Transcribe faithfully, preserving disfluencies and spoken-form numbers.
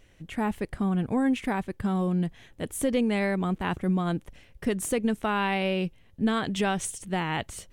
traffic cone, an orange traffic cone that's sitting there month after month, could signify not just that